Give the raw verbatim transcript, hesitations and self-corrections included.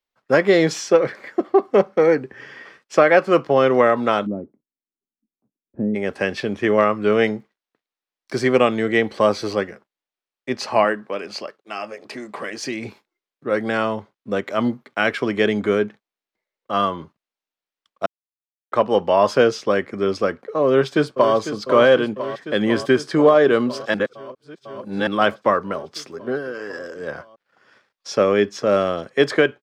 That game's so good. So I got to the point where I'm not like paying attention to what I'm doing because even on New Game Plus, it's like it's hard, but it's like nothing too crazy right now. Like I'm actually getting good. Um, a couple of bosses, like there's like, oh, there's this boss. Let's go ahead and and use these two items, and then, and then life bar melts. Like, yeah. So it's uh, it's good.